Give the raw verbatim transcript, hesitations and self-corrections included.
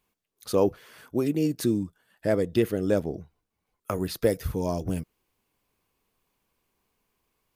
So we need to have a different level of respect for our women.